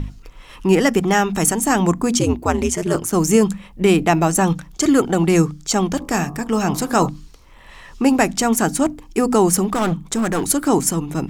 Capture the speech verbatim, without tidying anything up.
Nghĩa là Việt Nam phải sẵn sàng một quy trình quản lý chất lượng sầu riêng để đảm bảo rằng chất lượng đồng đều trong tất cả các lô hàng xuất khẩu. Minh bạch trong sản xuất, yêu cầu sống còn cho hoạt động xuất khẩu sản phẩm